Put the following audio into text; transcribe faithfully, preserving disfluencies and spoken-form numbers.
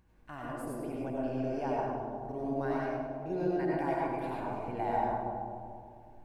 อ่านหนังสือพิมพ์วันนี้หรือยังรู้ไหมเรื่องนั้นกลายเป็นข่าวไปแล้ว